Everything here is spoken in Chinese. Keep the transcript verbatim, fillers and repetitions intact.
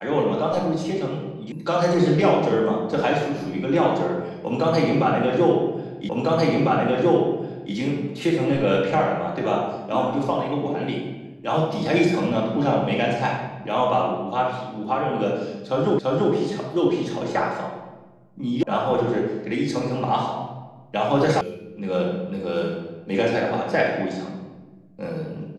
肉了吗？刚才不是切成已经，刚才这是料汁儿嘛，这还是属于一个料汁儿。我们刚才已经把那个肉，我们刚才已经把那个肉已经切成那个片儿了嘛，对吧？然后我们就放在一个碗里，然后底下一层呢铺上梅干菜，然后把五花皮、五花肉那个朝肉朝肉皮朝肉皮朝下放，你然后就是给它一层一层码好，然后再上那个那个梅干菜的话再铺一层，嗯，